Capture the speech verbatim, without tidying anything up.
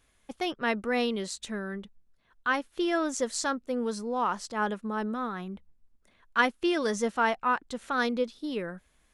I think my brain is turned. I feel as if something was lost out of my mind. I feel as if I ought to find it here.